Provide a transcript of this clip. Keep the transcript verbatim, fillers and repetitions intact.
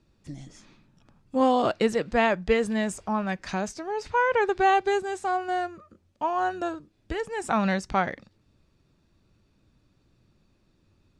business. Well, is it bad business on the customer's part or the bad business on the on the business owner's part?